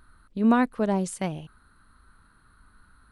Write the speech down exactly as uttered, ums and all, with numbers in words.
You mark what I say.